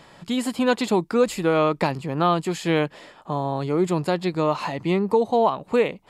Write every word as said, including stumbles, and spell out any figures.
第一次听到这首歌曲的感觉呢，就是，呃，有一种在这个海边篝火晚会，